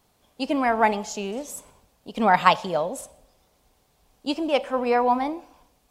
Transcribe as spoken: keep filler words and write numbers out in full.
You can wear running shoes. You can wear high heels. You can be a career woman.